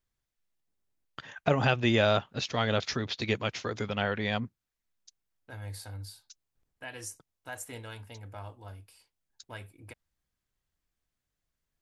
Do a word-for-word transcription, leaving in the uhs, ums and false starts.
I don't have the uh strong enough troops to get much further than I already am. That makes sense. That is that's the annoying thing about like like